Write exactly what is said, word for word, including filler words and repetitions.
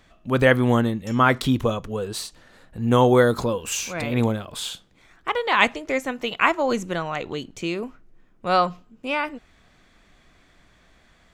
with everyone, and, and my keep up was nowhere close right. to anyone else. I don't know. I think there's something. I've always been a lightweight too. Well, yeah.